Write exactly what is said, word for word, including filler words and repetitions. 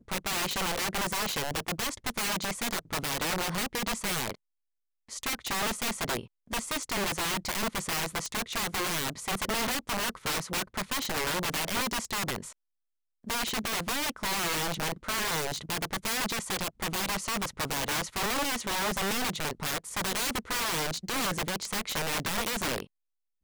preparation and organization, but the best pathology setup provider will help you decide. Structure necessity. The system was added to emphasize the structure of the lab since it will help the workforce work professionally without any disturbance. There should be a very clear arrangement pre-arranged by the pathology setup provider service providers for various rows and management parts so that all the pre-arranged doings of each section are done easily.